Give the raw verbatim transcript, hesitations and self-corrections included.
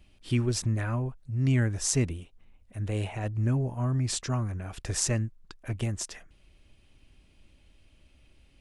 He was now near the city, and they had no army strong enough to send against him.